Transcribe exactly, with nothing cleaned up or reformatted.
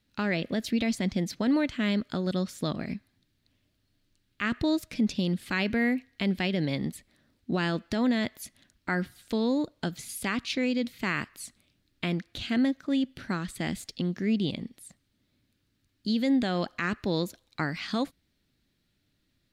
All right, let's read our sentence one more time, a little slower. Apples contain fiber and vitamins, while donuts are full of saturated fats and chemically processed ingredients. Even though apples are healthy,